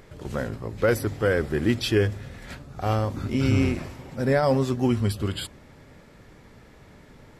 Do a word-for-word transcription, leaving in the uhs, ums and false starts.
проблеми в БСП, величие а, и реално загубихме историческо.